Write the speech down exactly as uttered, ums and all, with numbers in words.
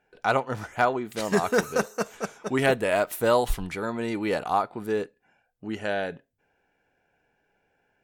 I don't remember how we found Aquavit. We had the Apfel from Germany. We had Aquavit. We had